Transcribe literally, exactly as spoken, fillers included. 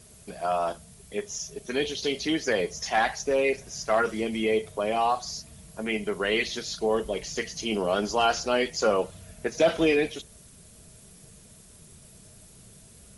Uh, it's it's an interesting Tuesday. It's tax day. It's the start of the N B A playoffs. I mean, the Rays just scored like sixteen runs last night, so it's definitely an interesting